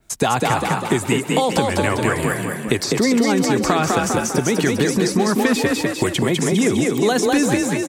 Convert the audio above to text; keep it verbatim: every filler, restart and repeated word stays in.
StockCalc is the ultimate no-brainer. It streamlines your processes to make your business more efficient, which makes you less busy.